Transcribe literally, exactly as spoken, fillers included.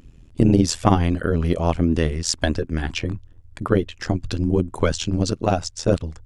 In these fine early autumn days spent at Matching, the great Trumpleton Wood question was at last settled.